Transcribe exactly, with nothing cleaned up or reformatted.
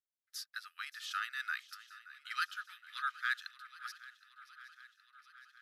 as a way to shine a night. Electrical water pageant was